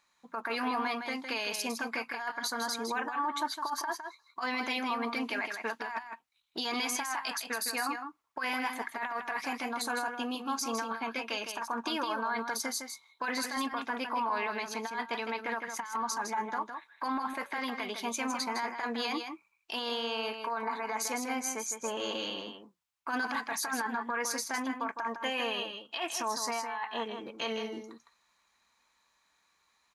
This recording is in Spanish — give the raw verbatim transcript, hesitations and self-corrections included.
Porque hay un momento en que siento que cada persona se guarda muchas cosas, obviamente hay un momento en que va a explotar. Y en esa explosión pueden afectar a otra gente, no solo a ti mismo, sino a gente que está contigo, ¿no? Entonces, por eso es tan importante, como lo mencionaba anteriormente, lo que estábamos hablando, cómo afecta la inteligencia emocional también eh, con las relaciones este, con otras personas, ¿no? Por eso es tan importante eso, o sea, el... el